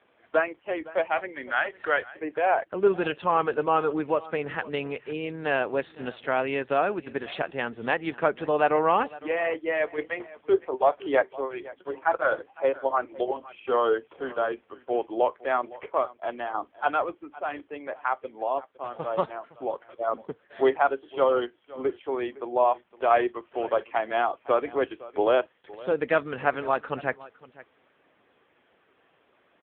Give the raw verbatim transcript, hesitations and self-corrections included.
Thank you for having me, mate. Great to be back. A little bit of time at the moment with what's been happening in uh, Western Australia, though, with a bit of shutdowns and that. You've coped with all that all right? Yeah, yeah. We've been super lucky, actually. We had a headline launch show two days before the lockdowns got announced. And that was the same thing that happened last time they announced lockdown. We had a show literally the last day before they came out. So I think we're just blessed. So the government haven't, like, contacted...